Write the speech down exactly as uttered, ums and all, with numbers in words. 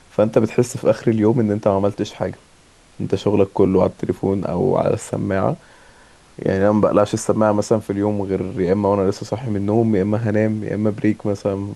فانت بتحس في اخر اليوم ان انت ما عملتش حاجة، انت شغلك كله على التليفون او على السماعة. يعني انا ما بقلعش السماعة مثلا في اليوم غير يا اما وانا لسه صاحي من النوم، يا اما هنام، يا اما بريك مثلا